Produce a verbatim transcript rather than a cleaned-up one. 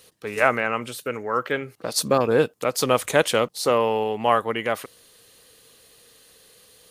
But yeah, man, I'm just been working. That's about it. That's enough catch up. So, Mark, what do you got for